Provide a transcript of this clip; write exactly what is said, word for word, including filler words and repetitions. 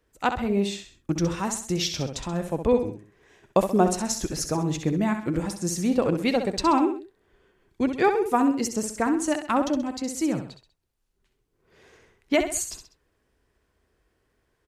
abhängig und du hast dich total verbogen. Oftmals hast du es gar nicht gemerkt und du hast es wieder und wieder getan und irgendwann ist das Ganze automatisiert. Jetzt